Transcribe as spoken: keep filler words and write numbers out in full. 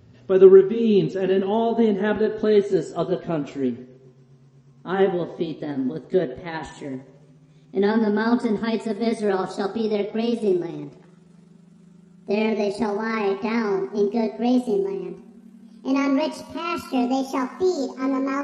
by the ravines and in all the inhabited places of the country. I will feed them with good pasture. And on the mountain heights of Israel shall be their grazing land. There they shall lie down in good grazing land. And on rich pasture they shall feed on the mountain.